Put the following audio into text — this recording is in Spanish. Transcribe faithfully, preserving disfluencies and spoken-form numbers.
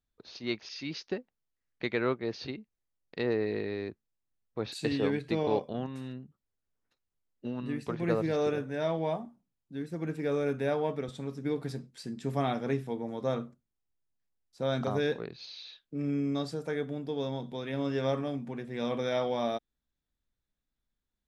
si existe, que creo que sí, eh, pues Sí, yo he eso, tipo visto, un, yo he un visto purificador de purificadores estilo. de agua, yo he visto purificadores de agua, pero son los típicos que se, se enchufan al grifo como tal, ¿sabes? Ah, Entonces, pues, mm, no sé hasta qué punto podemos, podríamos llevarnos un purificador de agua